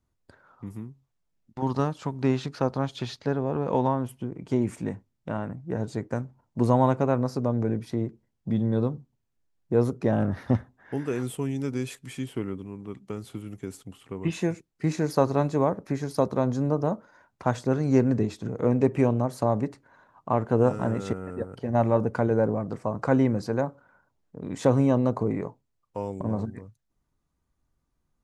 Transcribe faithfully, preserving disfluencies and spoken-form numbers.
Hı hı. Burada çok değişik satranç çeşitleri var ve olağanüstü keyifli. Yani gerçekten bu zamana kadar nasıl ben böyle bir şey bilmiyordum. Yazık yani. Onu da en son yine değişik bir şey söylüyordun. Onu da ben sözünü kestim, kusura bakma. Fischer, Fischer satrancı var. Fischer satrancında da taşların yerini değiştiriyor. Önde piyonlar sabit. Arkada hani şey, Ha, kenarlarda kaleler vardır falan. Kaleyi mesela e, şahın yanına koyuyor. Allah Ondan sonra Allah.